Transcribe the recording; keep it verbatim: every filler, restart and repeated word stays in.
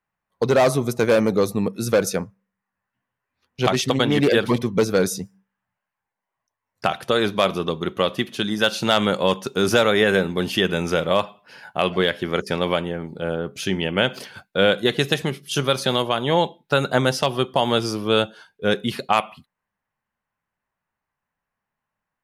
od razu wystawiajmy go z, numer- z wersją. Żebyśmy tak, mieli endpointów bez wersji. Tak, to jest bardzo dobry protip, czyli zaczynamy od zero jeden bądź jeden zero, albo jakie wersjonowanie e, przyjmiemy. E, jak jesteśmy przy wersjonowaniu, ten em es owy pomysł w e, ich A P I,